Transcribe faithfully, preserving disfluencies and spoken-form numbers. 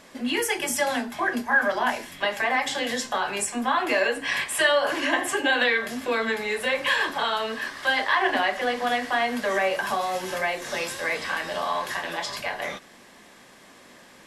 Music is still an important part of her life. My friend actually just bought me some bongos, so that's another form of music. Um, but I don't know, I feel like when I find the right home, the right place, the right time, it'll all kind of mesh together.